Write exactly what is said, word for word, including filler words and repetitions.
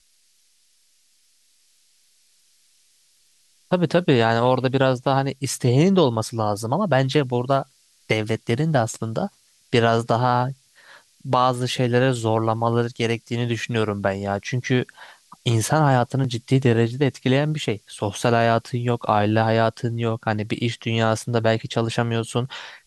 Tabii tabii, yani orada biraz da hani isteğinin de olması lazım ama bence burada devletlerin de aslında biraz daha bazı şeylere zorlamaları gerektiğini düşünüyorum ben ya. Çünkü insan hayatını ciddi derecede etkileyen bir şey. Sosyal hayatın yok, aile hayatın yok. Hani bir iş dünyasında belki çalışamıyorsun.